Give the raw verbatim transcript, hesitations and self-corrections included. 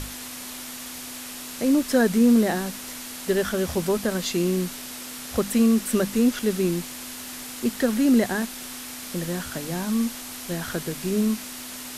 היינו צועדים לאט דרך הרחובות הראשיים, חוצים צמתים שלבים, מתקרבים לאט אל ריח הים, ריח הדגים,